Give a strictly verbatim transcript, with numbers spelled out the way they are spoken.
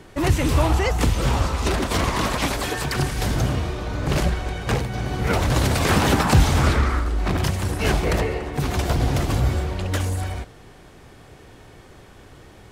En ese entonces...